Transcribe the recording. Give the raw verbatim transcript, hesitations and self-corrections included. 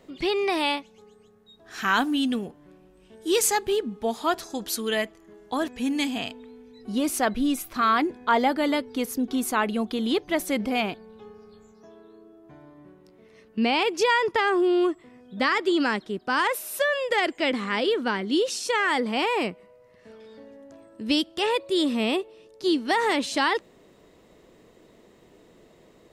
भिन्न है। हाँ मीनू, ये सभी बहुत खूबसूरत और भिन्न हैं। ये सभी स्थान अलग अलग किस्म की साड़ियों के लिए प्रसिद्ध हैं। मैं जानता हूँ, दादी माँ के पास सुंदर कढ़ाई वाली शाल है। वे कहती हैं कि वह शाल